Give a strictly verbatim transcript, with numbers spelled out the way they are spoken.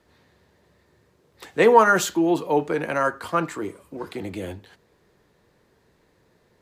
They want our schools open and our country working again.